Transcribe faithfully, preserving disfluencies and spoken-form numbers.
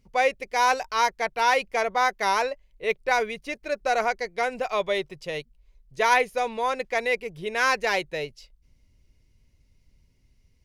रोपैत काल आ कटाई करबा काल एकटा विचित्र तरहक गंध अबैत छैक जाहिसँ मन कनेक घिना जाइत अछि।